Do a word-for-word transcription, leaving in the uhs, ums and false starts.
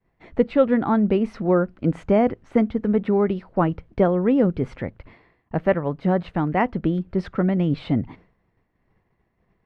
The children on base were, instead, sent to the majority-white Del Rio district. A federal judge found that to be discrimination.